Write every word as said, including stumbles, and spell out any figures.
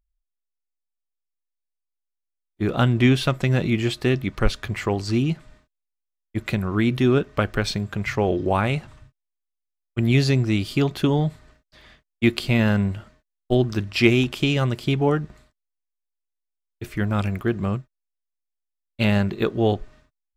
To undo something that you just did, you press control Z. You can redo it by pressing control Y. When using the heal tool, you can hold the J key on the keyboard if you're not in grid mode, and it will